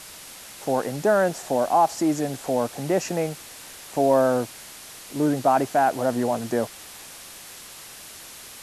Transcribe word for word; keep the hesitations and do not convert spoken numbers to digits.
for endurance, for off-season, for conditioning, for losing body fat, whatever you want to do.